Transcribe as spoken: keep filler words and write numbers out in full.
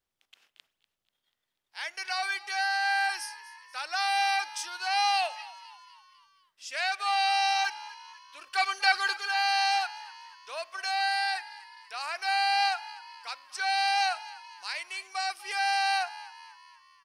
And now it is Talak Shudo Shebod Turkamunda Gudukula Dopde Dahana Kabja Mining Mafia